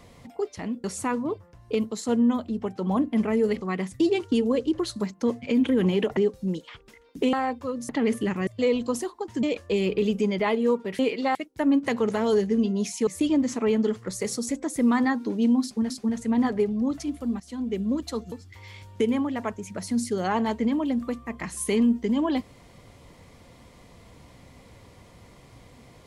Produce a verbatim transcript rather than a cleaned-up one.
escuchan Los Sago en Osorno y Puerto Montt, en Radio de Tovaras y Yanquihue, y por supuesto en Río Negro, Radio Mía. Eh, a través de la radio. El Consejo constituye eh, el itinerario perfecto, perfectamente acordado desde un inicio. Siguen desarrollando los procesos. Esta semana tuvimos una, una semana de mucha información, de muchos dos. Tenemos la participación ciudadana, tenemos la encuesta CACEN, tenemos la